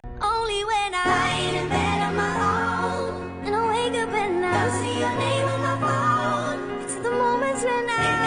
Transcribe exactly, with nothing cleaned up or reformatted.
Only when I lie in bed on my own, and I wake up at night, I'll see your name on my phone. It's the moments when I